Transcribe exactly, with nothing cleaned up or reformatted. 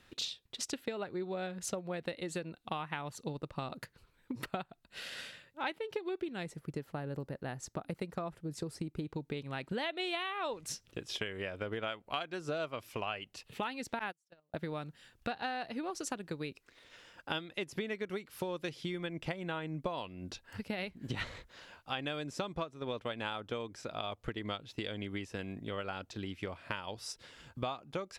just to feel like we were somewhere that isn't our house or the park. But I think it would be nice if we did fly a little bit less. But I think afterwards you'll see people being like, let me out. It's true, yeah. They'll be like, I deserve a flight. Flying is bad still, everyone. But uh, who else has had a good week? Um, it's been a good week for the human-canine bond. Okay. Yeah. I know in some parts of the world right now, dogs are pretty much the only reason you're allowed to leave your house. But dogs